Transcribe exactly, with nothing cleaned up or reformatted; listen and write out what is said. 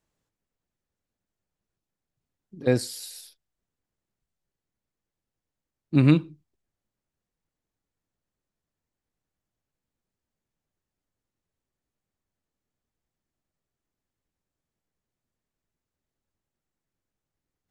Es... ujú.